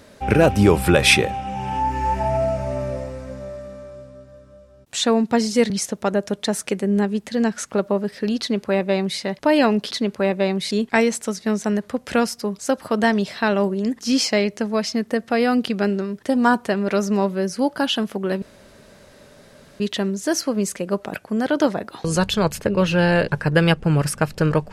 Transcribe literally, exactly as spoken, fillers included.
Radio w lesie. Przełom października-listopada to czas, kiedy na witrynach sklepowych licznie pojawiają się pająki, licznie pojawiają się, a jest to związane po prostu z obchodami Halloween. Dzisiaj to właśnie te pająki będą tematem rozmowy z Łukaszem Fuglewiczem ze Słowińskiego Parku Narodowego. Zacznę od tego, że Akademia Pomorska w tym roku